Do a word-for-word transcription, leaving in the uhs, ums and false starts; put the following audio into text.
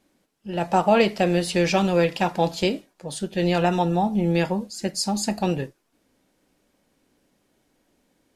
La parole est à Monsieur Jean-Noël Carpentier, pour soutenir l'amendement numéro sept cent cinquante-deux.